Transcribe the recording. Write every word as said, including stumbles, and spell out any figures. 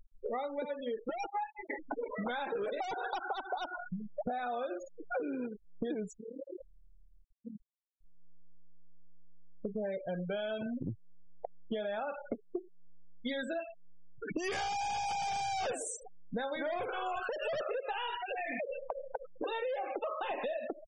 Wrong menu. Powers. Yes. Okay, and then get out. Use it. Yes! Now we no, no, what is happening? Where do you find it?